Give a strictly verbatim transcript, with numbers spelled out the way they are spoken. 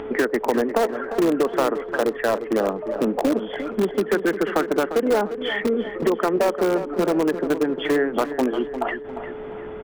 ceea ce e comentat, e un dosar care se află în curs, justiția trebuie să-și facă datoria și deocamdată rămâne să vedem ce va spune justiția.